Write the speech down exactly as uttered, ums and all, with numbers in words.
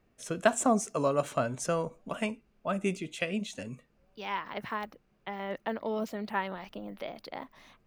So that sounds a lot of fun. So why why did you change then? Yeah, I've had uh, an awesome time working in theatre.